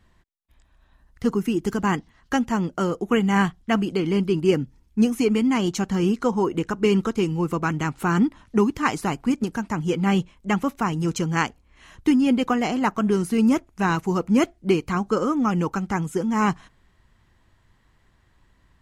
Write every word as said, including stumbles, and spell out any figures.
Thưa quý vị, thưa các bạn, căng thẳng ở Ukraine đang bị đẩy lên đỉnh điểm. Những diễn biến này cho thấy cơ hội để các bên có thể ngồi vào bàn đàm phán, đối thoại giải quyết những căng thẳng hiện nay đang vấp phải nhiều trở ngại. Tuy nhiên, đây có lẽ là con đường duy nhất và phù hợp nhất để tháo gỡ ngòi nổ căng thẳng giữa Nga